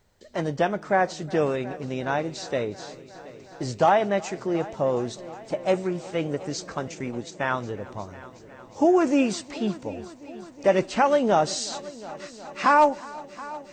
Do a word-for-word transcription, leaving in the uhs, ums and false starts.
and the Democrats are doing in the United States is diametrically opposed to everything that this country was founded upon. Who are these people that are telling us how